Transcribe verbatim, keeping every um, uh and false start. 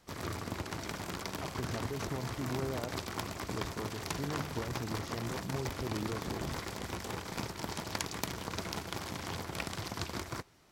A pesar de su antigüedad, los proyectiles pueden seguir siendo muy peligrosos.